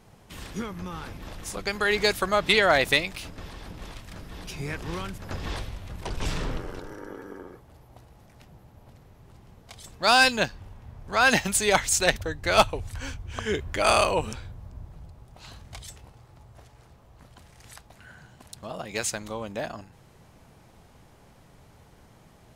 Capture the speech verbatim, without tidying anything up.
You're mine. It's looking pretty good from up here, I think. Can't run. Run! Run, N C R Sniper, go! Go! Well, I guess I'm going down.